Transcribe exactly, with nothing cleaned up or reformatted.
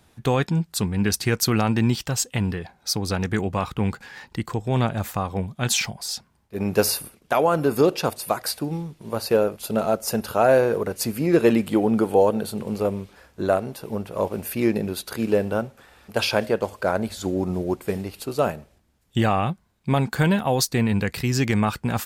deuten, zumindest hierzulande, nicht das Ende, so seine Beobachtung, die Corona-Erfahrung als Chance. Denn das dauernde Wirtschaftswachstum, was ja zu einer Art Zentral- oder Zivilreligion geworden ist in unserem Land und auch in vielen Industrieländern, das scheint ja doch gar nicht so notwendig zu sein. Ja, man könne aus den in der Krise gemachten Erfahrungen